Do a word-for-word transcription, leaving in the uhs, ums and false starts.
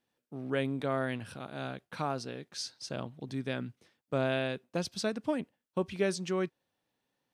Rengar and uh, Kha'Zix. So we'll do them. But that's beside the point. Hope you guys enjoyed.